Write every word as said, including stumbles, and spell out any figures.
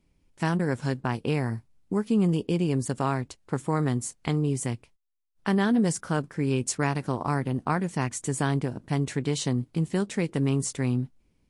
Founder of Hood by Air, working in the idioms of art, performance, and music. Anonymous Club creates radical art and artifacts designed to upend tradition, infiltrate the mainstream.